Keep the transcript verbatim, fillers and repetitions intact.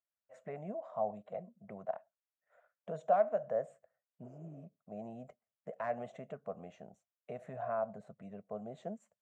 explain you how we can do that. To start with this, we need the administrator permissions. If you have the superior permissions,